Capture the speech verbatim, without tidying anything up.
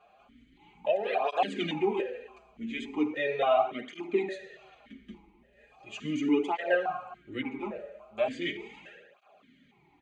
All right, well, that's going to do it. We just put in uh, my toothpicks. The screws are real tight now. We're ready to go. That's it.